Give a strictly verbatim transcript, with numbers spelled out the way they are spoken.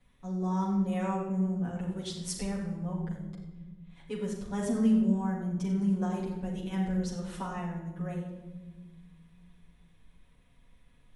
a long, narrow room out of which the spare room opened. It was pleasantly warm and dimly lighted by the embers of a fire in the grate.